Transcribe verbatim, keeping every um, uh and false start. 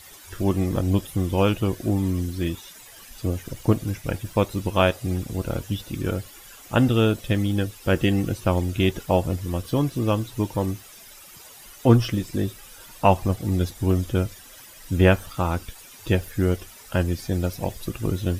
Methoden man nutzen sollte, um sich zum Beispiel auf Kundengespräche vorzubereiten oder wichtige andere Termine, bei denen es darum geht, auch Informationen zusammenzubekommen. Und schließlich auch noch um das berühmte Wer fragt, der führt, ein bisschen das aufzudröseln.